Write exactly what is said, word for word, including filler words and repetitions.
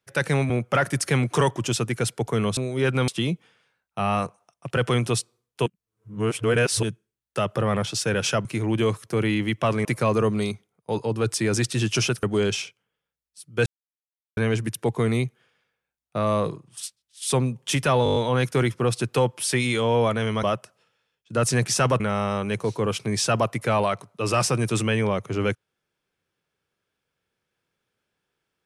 k takému praktickému kroku, čo sa týka spokojnosti. Jednosti a, a prepojím to s to, že tá prvá naša séria šabkých ľuďoch, ktorí vypadli týkal drobný od, od veci a zistíš, že čo všetko budeš bez nevieš byť spokojný. Uh, som čítal o, o niektorých proste top C E O a neviem ak že dať si nejaký sabat na niekoľkoročný sabatikál a zásadne to zmenilo akože vek